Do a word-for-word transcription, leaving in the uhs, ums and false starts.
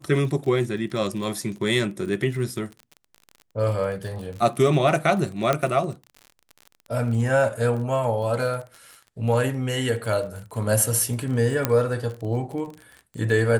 também um pouco antes ali, pelas nove e cinquenta, depende do professor. Aham, entendi. A tua é uma hora cada? Uma hora cada aula? A minha é uma hora, uma hora e meia cada. Começa às cinco e meia agora, daqui a pouco, e daí vai